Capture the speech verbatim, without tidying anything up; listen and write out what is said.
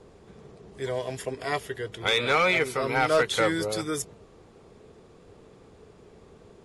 You know, I'm from Africa, dude. I know you're I'm, from I'm Africa, I'm not choose bro. to this